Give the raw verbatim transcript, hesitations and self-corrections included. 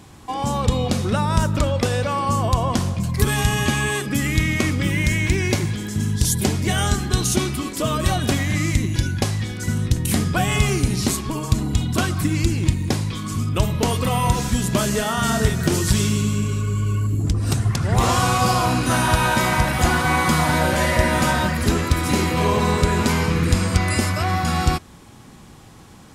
La troverò, credimi, studiando su tutorial di Cubase punto it, non potrò più sbagliare così. Buon Natale a tutti voi.